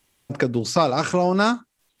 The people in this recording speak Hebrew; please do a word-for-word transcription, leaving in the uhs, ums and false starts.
כדורסל, אחלה עונה.